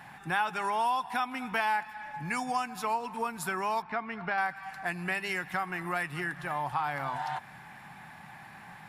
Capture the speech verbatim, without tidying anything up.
Now they're all coming back. New ones, old ones, they're all coming back, and many are coming right here to Ohio.